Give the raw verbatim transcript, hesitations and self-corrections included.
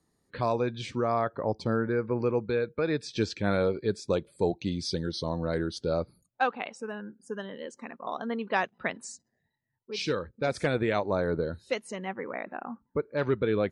college rock alternative a little bit, but it's just kind of, it's like folky singer-songwriter stuff. Okay, so then so then it is kind of all. And then you've got Prince. Sure, that's kind of the outlier there. Fits in everywhere, though. But everybody likes